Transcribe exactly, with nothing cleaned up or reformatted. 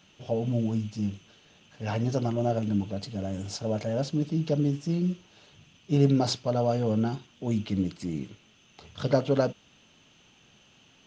mokgwa o mongwe o itseng re hanyetsana le National Democratic Alliance re batla Erasmus e ikemetseng e leng masepala wa yona o ikemetseng. Re tla tswela